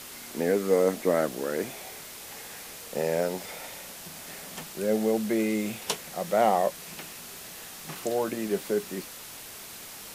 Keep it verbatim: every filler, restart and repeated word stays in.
near the driveway, and there will be about forty to fifty